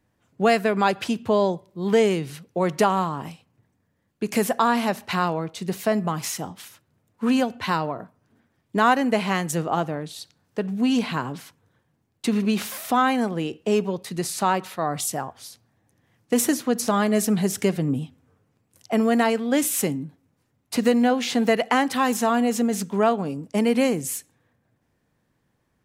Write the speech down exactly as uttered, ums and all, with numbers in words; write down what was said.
whether my people live or die, because I have power to defend myself, real power, not in the hands of others, that we have to be finally able to decide for ourselves. This is what Zionism has given me. And when I listen to the notion that anti-Zionism is growing, and it is,